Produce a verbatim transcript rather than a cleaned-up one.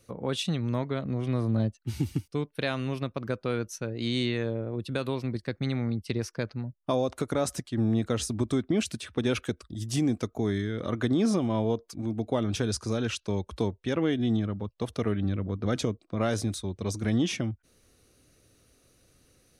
Очень много нужно знать. Тут прям нужно подготовиться, и у тебя должен быть как минимум интерес к этому. А вот как раз-таки, мне кажется, бытует миф, что техподдержка — это единый такой организм, а вот вы буквально вначале сказали, что кто первой линии работает, кто второй линии работает. Давайте вот разницу вот разграничим.